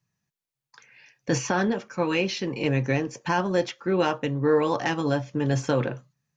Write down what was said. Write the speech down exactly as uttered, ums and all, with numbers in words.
The son of Croatian immigrants, Pavelić grew up in rural Eveleth, Minnesota.